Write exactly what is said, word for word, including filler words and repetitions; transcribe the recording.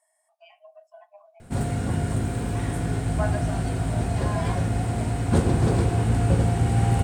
Cuando son